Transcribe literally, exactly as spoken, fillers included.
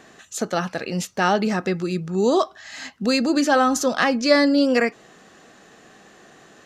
Setelah terinstall di H P Bu Ibu, Bu Ibu bisa langsung aja nih ngerek